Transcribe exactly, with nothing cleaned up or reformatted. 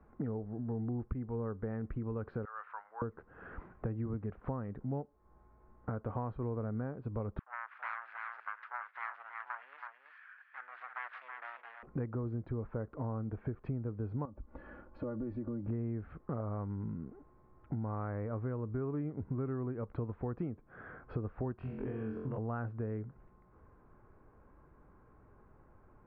you know, remove people or ban people, et cetera, from work, that you would get fined. Well, at the hospital that I'm at, it's about a that goes into effect on the fifteenth of this month. So I basically gave um, my availability literally up till the fourteenth. So the fourteenth is the last day